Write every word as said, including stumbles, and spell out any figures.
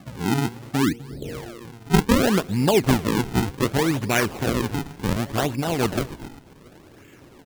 Multiverse is proposed by scientists and cosmologists